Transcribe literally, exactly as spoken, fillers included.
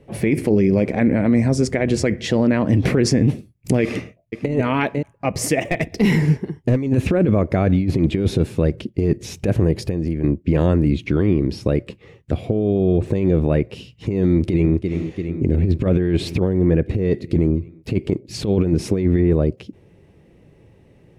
faithfully. Like, I, I mean, how's this guy just like chilling out in prison? Like, like and, not and, upset. I mean, the thread about God using Joseph, like, it's definitely extends even beyond these dreams. Like the whole thing of like him getting, getting, getting, you know, his brothers throwing him in a pit, getting taken, sold into slavery. Like